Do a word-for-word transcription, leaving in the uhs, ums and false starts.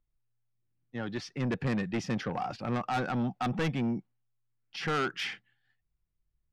you know, just independent, decentralized. I don't, I, I'm I'm thinking church